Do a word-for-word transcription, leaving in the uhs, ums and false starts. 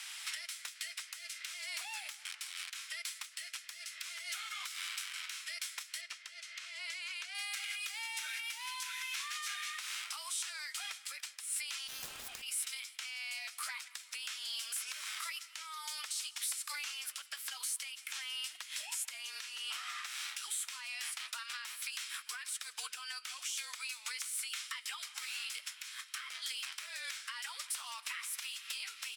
Receipt. I don't read, I lead, I don't talk, I speak in beat.